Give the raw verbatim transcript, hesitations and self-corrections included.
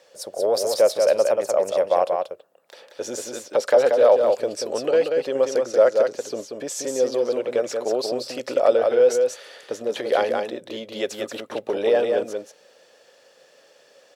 so groß, dass wir das was ändert, habe ich jetzt auch nicht erwartet. Das ist, das ist, Pascal hat ja auch nicht ganz Unrecht mit dem, was er gesagt hat. Das ist so ein bisschen ja so, wenn du die ganz großen Titel alle hörst, das sind natürlich eine, die, die jetzt wirklich populär werden.